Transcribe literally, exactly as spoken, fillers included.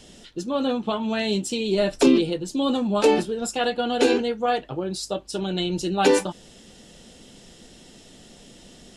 There's more than one way in T F T here. There's more than one, cause with my scattergun not aiming it right. I won't stop till my name's in lights. The